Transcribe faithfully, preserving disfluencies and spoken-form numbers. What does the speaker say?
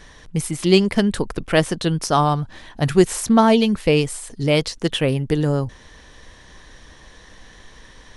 Missus Lincoln took the President's arm and with smiling face led the train below.